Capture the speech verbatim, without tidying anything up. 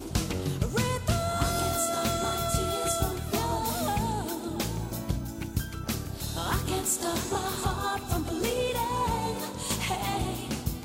Stop my heart from bleeding.